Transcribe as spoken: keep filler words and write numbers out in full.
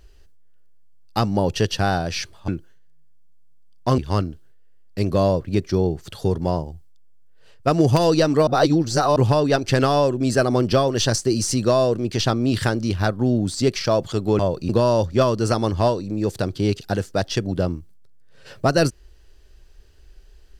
اما چه چشم ها آنهان انگار یک جفت خرما، و موهایم را به عیور زارهایم کنار میزنم، آنجا نشسته ای سیگار میکشم، میخندی هر روز یک شاخه گل. اینگاه یاد زمانهایی میفتم که یک الف بچه بودم و در